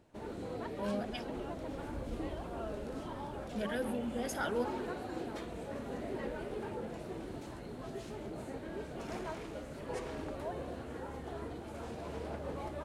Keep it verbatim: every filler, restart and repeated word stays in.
Ồ, em nhiệt ơi vùng thế sợ luôn.